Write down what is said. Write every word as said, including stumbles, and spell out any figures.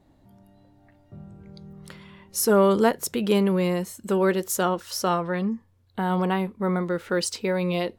So let's begin with the word itself, sovereign. Uh, when I remember first hearing it,